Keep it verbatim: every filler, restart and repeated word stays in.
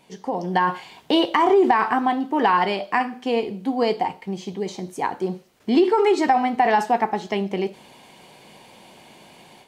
circonda e arriva a manipolare anche due tecnici, due scienziati. Li convince ad aumentare la sua capacità intellettuale